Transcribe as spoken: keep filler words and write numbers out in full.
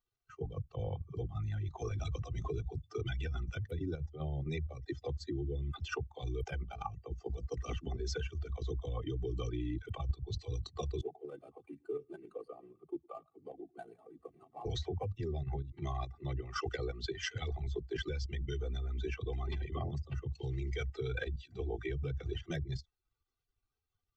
fogadta a romániai kollégákat, amikor ők ott megjelentek, illetve a néppárti frakcióban hát sokkal tempeláltabb fogadtatásban részesültek azok a jobboldali pártokhoz tartozó kollégák, akik nem igazán tudták maguk mellé állítani a választókat. Nyilván, hogy már nagyon sok elemzés elhangzott, és lesz még bőven elemzés a romániai választásokról, minket egy dolog érdekel, és megnéztük